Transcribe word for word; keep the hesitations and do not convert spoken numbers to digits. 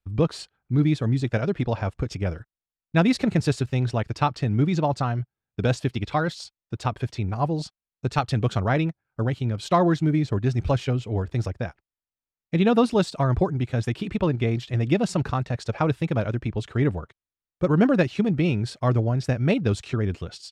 books, movies, or music that other people have put together. Now, these can consist of things like the top ten movies of all time, the best fifty guitarists, the top fifteen novels, the top ten books on writing, a ranking of Star Wars movies or Disney Plus shows, or things like that. And you know, those lists are important because they keep people engaged and they give us some context of how to think about other people's creative work. But remember that human beings are the ones that made those curated lists.